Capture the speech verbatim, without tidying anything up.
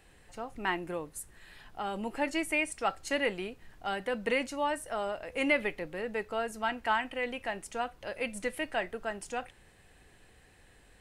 of mangroves. Uh, Mukherjee says structurally uh, the bridge was uh, inevitable because one can't really construct, uh, it's difficult to construct